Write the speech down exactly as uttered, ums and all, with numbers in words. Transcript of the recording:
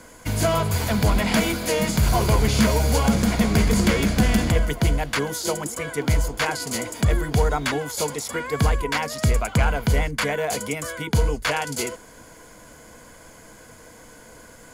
Tough and wanna hate this, I'll always show up and make a statement. Everything I do so instinctive and so passionate. Every word I move so descriptive like an adjective. I got a vendetta against people who patented